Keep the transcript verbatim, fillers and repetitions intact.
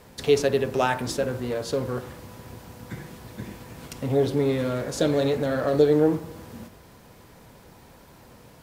this case I did it black instead of the uh, silver. And here's me uh, assembling it in our, our living room.